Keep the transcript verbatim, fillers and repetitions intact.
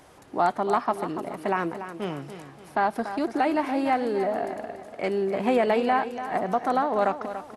واطلعها في في العمل. ففي خيوط ليلى هي ال هي ليلى بطله ورقه.